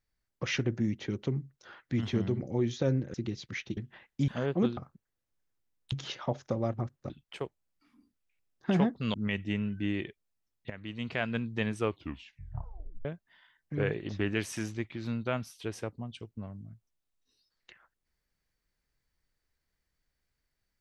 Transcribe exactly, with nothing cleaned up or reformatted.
aşırı büyütüyordum. Hı hı. Büyütüyordum. O yüzden geçmiş değil. İlk, Evet, ama o ilk haftalar hatta. çok Hı hı. çok bilmediğin bir, yani bildiğin kendini denize atıyorsun ve Evet. belirsizlik yüzünden stres yapman çok normal.